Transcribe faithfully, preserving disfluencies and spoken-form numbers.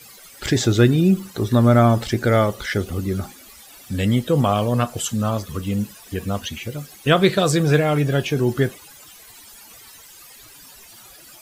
Tři sezení, to znamená třikrát šest hodin. Není to málo na osmnáct hodin jedna příšera? Já vycházím z reálí drače dvou pět.